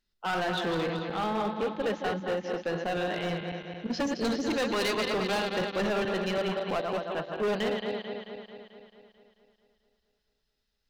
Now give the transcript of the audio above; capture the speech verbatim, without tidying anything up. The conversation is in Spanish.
A la Shubi. Ah, qué interesante eso, pensar en... No sé, si- no sé si me podría acostumbrar después de haber tenido las cuatro estaciones.